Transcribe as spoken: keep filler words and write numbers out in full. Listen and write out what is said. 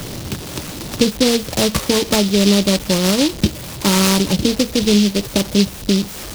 This is a quote by Guillermo del Toro. Um, I think this was in his acceptance speech